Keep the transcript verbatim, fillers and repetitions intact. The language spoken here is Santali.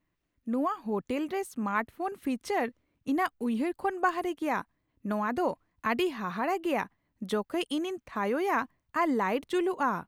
ᱱᱚᱶᱟ ᱦᱳᱴᱮᱞ ᱨᱮ ᱥᱢᱟᱨᱴ ᱯᱷᱳᱱ ᱯᱷᱤᱪᱟᱨ ᱤᱧᱟᱹᱜ ᱩᱭᱦᱟᱹᱨ ᱠᱷᱚᱱ ᱵᱟᱦᱨᱮ ᱜᱮᱭᱟ ᱾ ᱱᱚᱶᱟ ᱫᱚ ᱟᱹᱰᱤ ᱦᱟᱦᱟᱲᱟ ᱜᱮᱭᱟ ᱡᱚᱠᱷᱮᱡ ᱤᱧᱤᱧ ᱛᱷᱟᱭᱳᱼᱭᱟ ᱟᱨ ᱞᱟᱭᱤᱴ ᱡᱩᱞᱩᱜᱼᱟ ᱾